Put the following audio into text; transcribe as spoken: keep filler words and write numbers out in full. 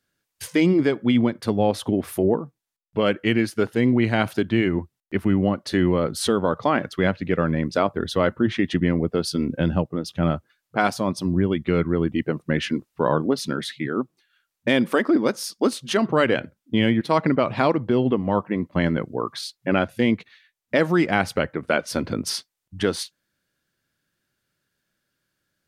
thing that we went to law school for, but it is the thing we have to do if we want to uh, serve our clients. We have to get our names out there. So I appreciate you being with us and, and helping us kind of pass on some really good, really deep information for our listeners here. And frankly, let's let's jump right in. You know, you're talking about how to build a marketing plan that works. And I think every aspect of that sentence just